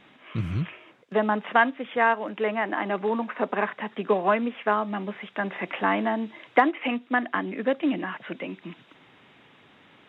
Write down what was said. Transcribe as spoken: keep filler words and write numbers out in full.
Mhm. Wenn man zwanzig Jahre und länger in einer Wohnung verbracht hat, die geräumig war, man muss sich dann verkleinern, dann fängt man an, über Dinge nachzudenken.